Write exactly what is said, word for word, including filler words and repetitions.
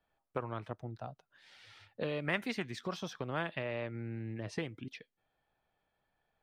per un'altra puntata. Eh, Memphis il discorso secondo me è, è semplice.